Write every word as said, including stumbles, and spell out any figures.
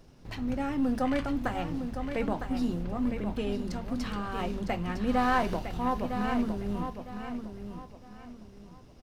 ทำไม่ได้มึงก็ไม่ต้องแต่งไปบอกผู้หญิงว่ามึงเป็นเกย์ชอบผู้ชายมึงแต่งงานไม่ได้บอกพ่อบอกแม่มึง